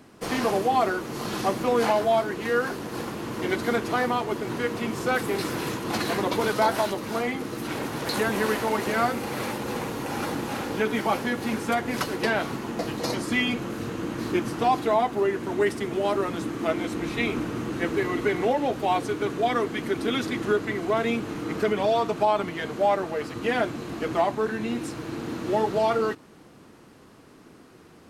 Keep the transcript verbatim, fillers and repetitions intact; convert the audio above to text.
Feet of the water, I'm filling my water here, and it's going to time out within fifteen seconds. I'm going to put it back on the flame. Again, here we go again. Gives me about fifteen seconds. Again, as you can see, it stops our operator from wasting water on this on this machine. If it would have been normal faucet, the water would be continuously dripping, running, and coming all at the bottom again, waterways. Again, if the operator needs more water,